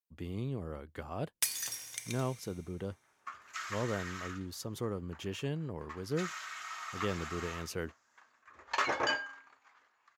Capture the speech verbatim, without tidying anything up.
being or a god? No, said the Buddha. Well then, are you some sort of magician or wizard? Again, the Buddha answered,